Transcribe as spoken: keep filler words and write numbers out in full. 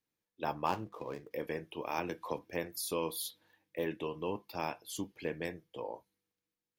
La mankojn eventuale kompencos eldonota suplemento.